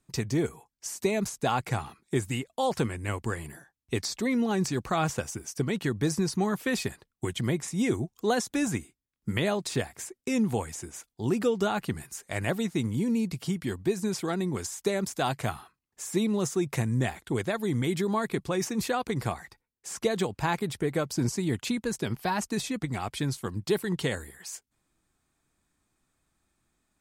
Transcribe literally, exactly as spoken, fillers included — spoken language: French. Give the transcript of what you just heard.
to do. Stamps dot com is the ultimate no-brainer. It streamlines your processes to make your business more efficient, which makes you less busy. Mail checks, invoices, legal documents, and everything you need to keep your business running with Stamps dot com. Seamlessly connect with every major marketplace and shopping cart. Schedule package pickups and see your cheapest and fastest shipping options from different carriers.